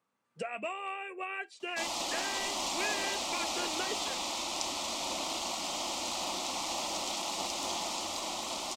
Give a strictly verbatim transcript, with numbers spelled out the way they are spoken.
The boy watched a dance with fascination.